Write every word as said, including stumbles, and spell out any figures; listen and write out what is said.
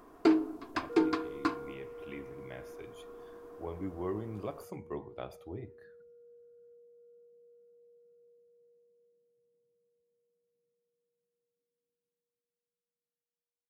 He gave me a pleasing message when we were in Luxembourg last week.